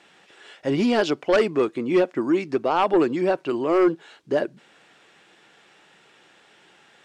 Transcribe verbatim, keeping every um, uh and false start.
And he has a playbook, and you have to read the Bible, and you have to learn that